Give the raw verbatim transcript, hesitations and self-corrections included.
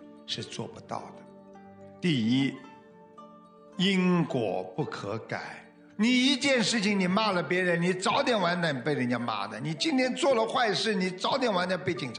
是做不到的。第一，因果不可改。你一件事情你骂了别人，你早点晚点被人家骂的。你今天做了坏事，你早点晚点被警察